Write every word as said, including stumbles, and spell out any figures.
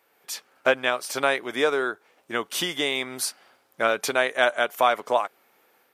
announced tonight with the other, you know, key games uh, tonight at, at five o'clock.